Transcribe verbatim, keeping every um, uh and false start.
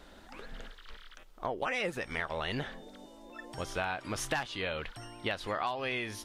Oh, what is it, Marilyn? What's that? Mustachioed. Yes, we're always